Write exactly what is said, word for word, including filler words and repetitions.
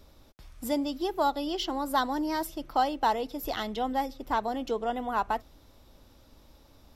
زندگی واقعی شما زمانی است که کاری برای کسی انجام دهید که توان جبران محبت